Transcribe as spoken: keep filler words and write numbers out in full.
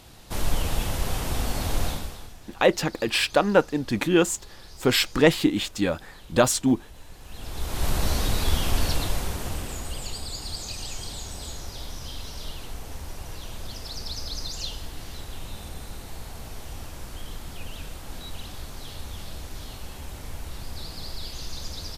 den Alltag als Standard integrierst, verspreche ich dir, dass du